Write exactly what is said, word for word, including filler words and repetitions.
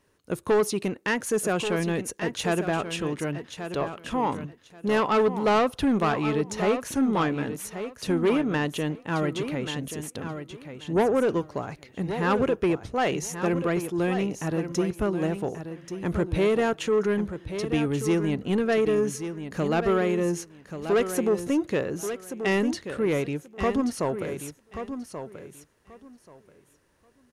Of course, you can access our show notes at chat about children dot com. Now, I would love to invite you to take some moments to reimagine our education system. What would it look like, and how would it be a place that embraced learning at a deeper level and prepared our children to be resilient innovators, collaborators, flexible thinkers, and creative problem solvers?